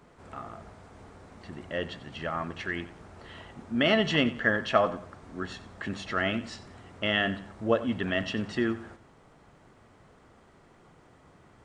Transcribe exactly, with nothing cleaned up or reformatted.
uh, to the edge of the geometry. Managing parent-child constraints and what you dimension to